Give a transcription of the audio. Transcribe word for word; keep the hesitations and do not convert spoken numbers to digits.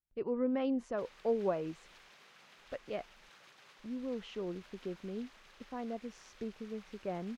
It will remain so always. But yet, you will surely forgive me if I never speak of it again.